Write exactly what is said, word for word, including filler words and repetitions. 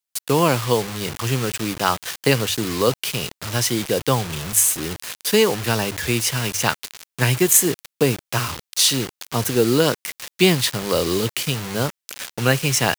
door 后面，同学有没有注意到它用的是 looking， 然后它是一个动名词，所以我们就要来推敲一下哪一个字会导致哦这个 look 变成了 looking 呢？我们来看一下